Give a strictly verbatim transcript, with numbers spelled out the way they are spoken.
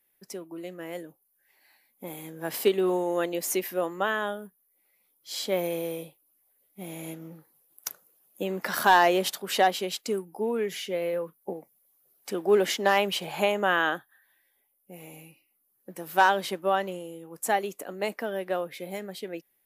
התרגולים האלו. ואפילו אני אוסיף ואומר שאם ככה יש תחושה שיש תרגול ש... או תרגול או שניים שהם הדבר שבו אני רוצה להתעמק כרגע, או שהם מה